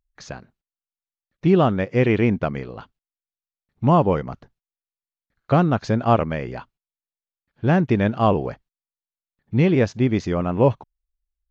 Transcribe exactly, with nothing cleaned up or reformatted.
yhdeksän. Tilanne eri rintamilla. Maavoimat. Kannaksen armeija. Läntinen alue. Neljäs divisioonan lohko.